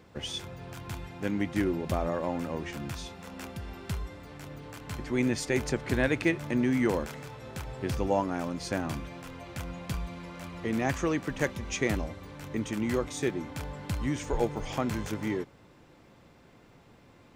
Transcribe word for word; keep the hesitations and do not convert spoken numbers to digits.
than we do about our own oceans. Between the states of Connecticut and New York is the Long Island Sound, a naturally protected channel into New York City used for over hundreds of years.